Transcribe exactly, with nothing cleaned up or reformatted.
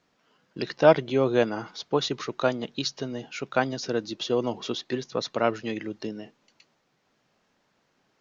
Ліхтар Діогена - спосіб шукання істини, шукання серед зіпсованого суспільства справжньої людини